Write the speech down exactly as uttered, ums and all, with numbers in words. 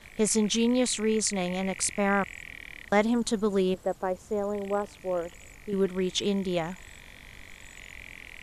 His ingenious reasoning and experiment led him to believe that by sailing westward, he would reach India.